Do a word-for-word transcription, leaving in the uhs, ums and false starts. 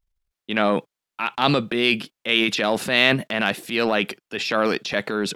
you know, I, I'm a big A H L fan, and I feel like the Charlotte Checkers